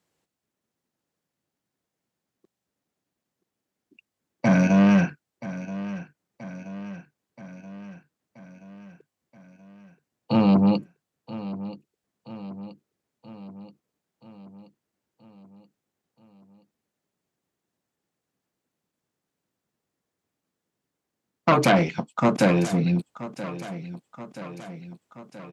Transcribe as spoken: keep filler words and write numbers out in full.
อา อา อา อา อา อา อือฮึ อือฮึ อือฮึ อือฮึ อือฮึ อือฮึ อือฮึ เข้าใจครับ เข้าใจในส่วนนี้ เข้าใจในส่วนนี้ครับ เข้าใจในส่วนนี้ครับ เข้าใจ